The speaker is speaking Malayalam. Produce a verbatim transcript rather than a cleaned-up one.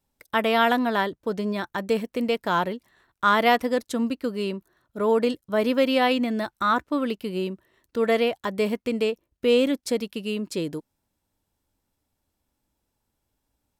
അടയാളങ്ങളാൽ പൊതിഞ്ഞ അദ്ദേഹത്തിന്റെ കാറിൽ ആരാധകർ ചുംബിക്കുകയും റോഡിൽ വരിവരിയായി നിന്ന് ആർപ്പുവിളിക്കുകയും തുടരെ അദ്ദേഹത്തിന്റെ പേരുച്ചരിക്കുകയും ചെയ്തു.